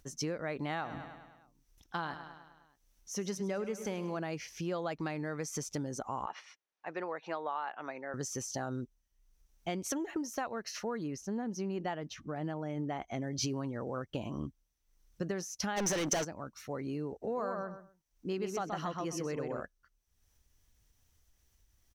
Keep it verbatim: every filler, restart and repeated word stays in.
Let's do it right now. Uh, so just noticing when I feel like my nervous system is off. I've been working a lot on my nervous system. And sometimes that works for you. Sometimes you need that adrenaline, that energy when you're working. But there's times that it doesn't work for you. Or maybe, maybe it's not, it's not the healthiest, healthiest way to work. work.